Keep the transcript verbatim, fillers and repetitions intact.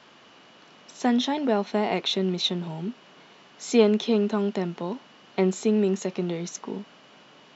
Sunshine Welfare Action Mission Home Sian Keng Tong Temple and Xinmin Secondary School